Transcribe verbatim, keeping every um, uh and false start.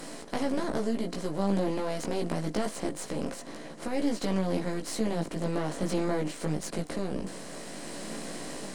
I have not alluded to the well-known noise made by the death's head sphinx, for it is generally heard soon after the moth has emerged from its cocoon.